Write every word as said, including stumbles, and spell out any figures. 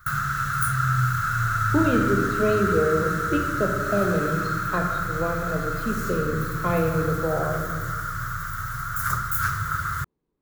Who is the stranger who picked up onions at one of the tea stations eyeing the bar?